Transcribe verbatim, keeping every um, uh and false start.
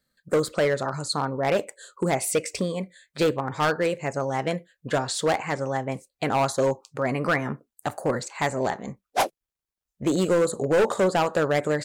Those players are Hassan Reddick, who has sixteen, Javon Hargrave has eleven, Josh Sweat has eleven, and also Brandon Graham, of course, has eleven. The Eagles will close out their regular